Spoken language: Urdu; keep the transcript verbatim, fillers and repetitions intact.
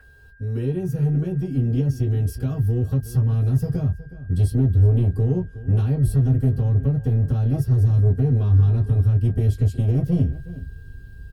میرے ذہن میں دی انڈیا سیمنٹس کا وہ خط سما نہ سکا جس میں دھونی کو نائب صدر کے طور پر تینتالیس ہزار روپے ماہانہ تنخواہ کی پیشکش کی گئی تھی۔